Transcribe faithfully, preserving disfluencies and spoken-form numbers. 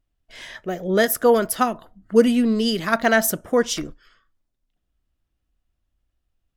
Like, let's go and talk. What do you need? How can I support you?